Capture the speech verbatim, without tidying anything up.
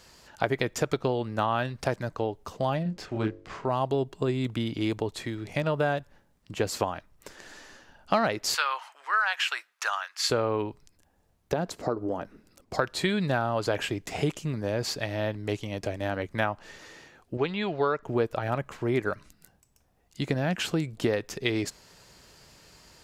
I think a typical non-technical client would probably be able to handle that just fine. All right, so we're actually done. So that's part one. Part two now is actually taking this and making it dynamic. Now, when you work with Ionic Creator, you can actually get a